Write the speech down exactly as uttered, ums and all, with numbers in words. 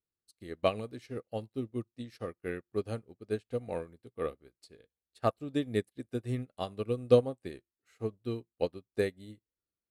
বাংলাদেশের অন্তর্বর্তী সরকারের প্রধান উপদেষ্টা মনোনীত করা হয়েছে। ছাত্রদের নেতৃত্বাধীন আন্দোলন দমাতে সদ্য পদত্যাগী